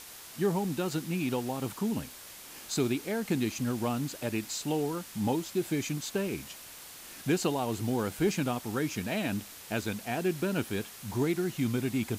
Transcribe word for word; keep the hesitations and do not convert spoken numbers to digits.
Your home doesn't need a lot of cooling, so the air conditioner runs at its slower, most efficient stage. This allows more efficient operation and, as an added benefit, greater humidity control.